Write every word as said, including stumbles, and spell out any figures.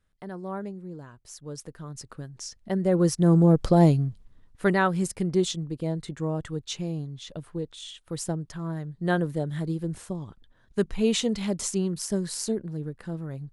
An alarming relapse was the consequence, and there was no more playing, for now his condition began to draw to a change of which, for some time, none of them had even thought. The patient had seemed so certainly recovering,